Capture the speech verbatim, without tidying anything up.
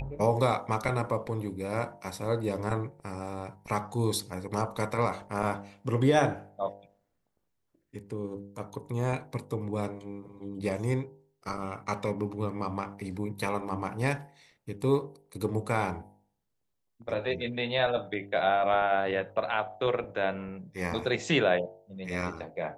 Oh enggak, makan apapun juga asal jangan eh, rakus, ah, maaf katalah ah, berlebihan. Oke. Itu takutnya pertumbuhan janin eh, atau hubungan mama ibu calon mamanya itu kegemukan. Berarti Gitu. intinya lebih ke arah ya teratur dan Ya, nutrisi lah ya ininya ya. dijaga.